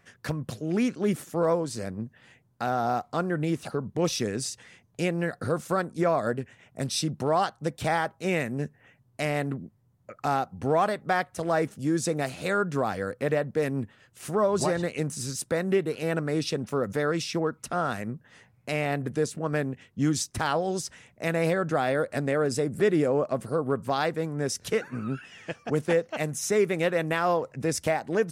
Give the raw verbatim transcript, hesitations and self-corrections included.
completely frozen uh, underneath her bushes in her front yard, and she brought the cat in and uh, brought it back to life using a hairdryer. It had been frozen what? in suspended animation for a very short time, and this woman used towels and a hairdryer, and there is a video of her reviving this kitten with it and saving it, and now this cat lives